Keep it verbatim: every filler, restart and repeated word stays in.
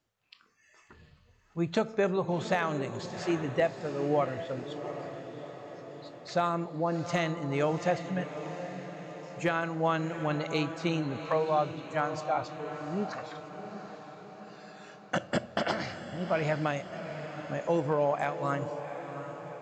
We took biblical soundings to see the depth of the water, so to speak. Psalm one ten in the Old Testament, John one, one to eighteen, the prologue to John's Gospel in the New Testament. Anybody have my, my overall outline?